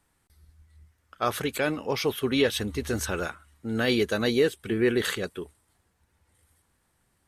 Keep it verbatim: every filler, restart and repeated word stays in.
Afrikan oso zuria sentitzen zara, nahi eta nahi ez pribilegiatu.